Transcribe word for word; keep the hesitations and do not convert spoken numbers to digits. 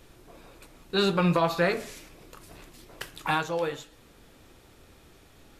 This has been Voss Day. As always,